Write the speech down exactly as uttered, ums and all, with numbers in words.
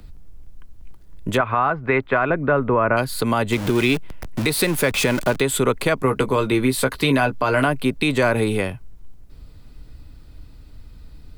ਜਹਾਜ਼ ਦੇ ਚਾਲਕ ਦਲ ਦੁਆਰਾ ਸਮਾਜਿਕ ਦੂਰੀ, ਡਿਸਇਨਫੈਕਸ਼ਨ ਅਤੇ ਸੁਰੱਖਿਆ ਪ੍ਰੋਟੋਕਾਲ ਦੀ ਵੀ ਸਖ਼ਤੀ ਨਾਲ ਪਾਲਣਾ ਕੀਤੀ ਜਾ ਰਹੀ ਹੈ।